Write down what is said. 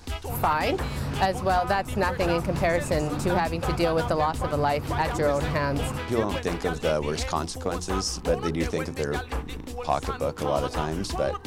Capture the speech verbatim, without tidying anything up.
fine as well. That's nothing in comparison to having to deal with the loss of a life at your own hands. People don't think of the worst consequences, but they do think of their pocketbook a lot of times. But